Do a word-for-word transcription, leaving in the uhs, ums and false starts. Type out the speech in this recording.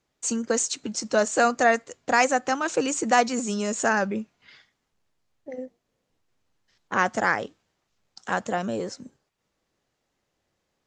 Sim, com esse tipo de situação, tra- traz até uma felicidadezinha, sabe? Atrai, atrai mesmo.